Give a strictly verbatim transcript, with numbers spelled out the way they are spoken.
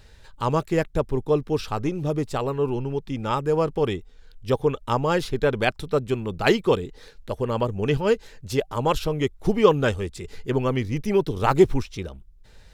আমাকে একটা প্রকল্প স্বাধীনভাবে চালানোর অনুমতি না দেওয়ার পরে যখন আমায় সেটার ব্যর্থতার জন্য দায়ী করে, তখন আমার মনে হয় যে আমার সঙ্গে খুবই অন্যায় হয়েছে এবং আমি রীতিমতো রাগে ফুঁসছিলাম।